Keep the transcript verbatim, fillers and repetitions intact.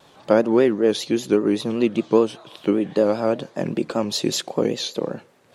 Padway rescues the recently deposed Thryddahad and becomes his quaestor.